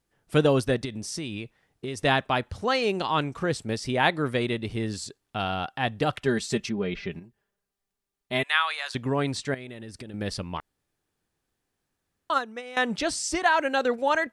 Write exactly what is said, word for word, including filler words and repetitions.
for those that didn't see, is that by playing on Christmas, he aggravated his uh, adductor situation, and now he has a groin strain and is going to miss a mark. Come on, man, just sit out another one or